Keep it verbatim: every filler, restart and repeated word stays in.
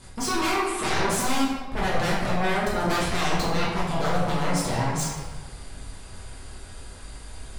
Is your name Fancy? Put a duck in her to understand to not thinking anything else to ask.